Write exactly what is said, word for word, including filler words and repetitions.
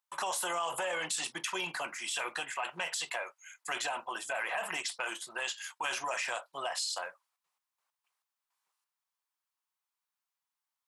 Of course, there are variances between countries. So a country like Mexico, for example, is very heavily exposed to this, whereas Russia less so.